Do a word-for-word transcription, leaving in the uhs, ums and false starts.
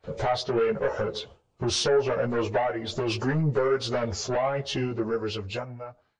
that passed away in Uhud, whose souls are in those bodies, those green birds then fly to the rivers of Jannah.